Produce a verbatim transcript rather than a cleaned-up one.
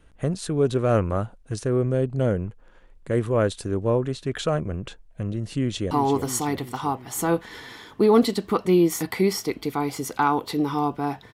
Hence the words of Alma, as they were made known, gave rise to the wildest excitement and enthusiasm. Whole other side of the harbour. So we wanted to put these acoustic devices out in the harbour